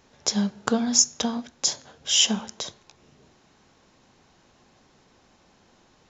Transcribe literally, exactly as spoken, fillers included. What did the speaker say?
The girl stopped short.